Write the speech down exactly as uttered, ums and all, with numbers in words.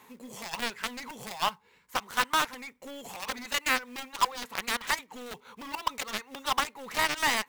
กูขอเถอะครั้งนี้กูขอสำคัญมากครั้งนี้กูขอกับพรีเซนต์งานมึงเอาเอกสารงานให้กูมึงรู้มึงจะทำไมมึงเอาให้กูแค่นั้นแหละ